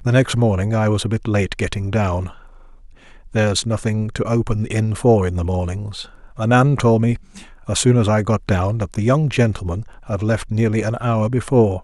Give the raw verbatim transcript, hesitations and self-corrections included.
The next morning I was a bit late getting down. There's nothing to open the inn for in the mornings. A Nan told me, as soon as I got down, that the young gentleman had left nearly an hour before.